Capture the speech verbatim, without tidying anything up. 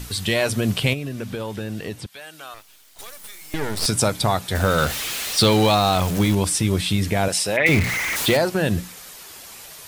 Jasmine Kane in the building. It's been uh, quite a few years since I've talked to her, so uh, we will see what she's got to say. Jasmine,